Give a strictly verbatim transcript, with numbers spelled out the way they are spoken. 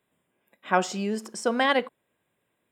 How she used somatic